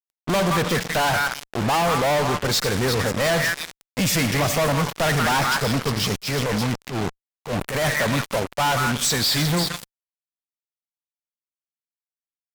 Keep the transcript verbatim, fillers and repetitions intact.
logo detectar o mal, logo prescrever o remédio, enfim, de uma forma muito pragmática, muito objetiva, muito concreta, muito palpável, muito sensível,